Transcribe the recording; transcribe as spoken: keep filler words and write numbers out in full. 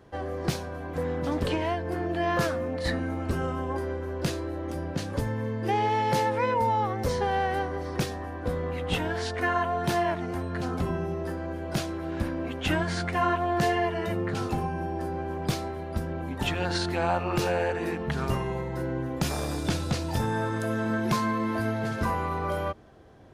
I'm getting down too low. Everyone says you just gotta let it go. You just gotta let it go. You just gotta let it go.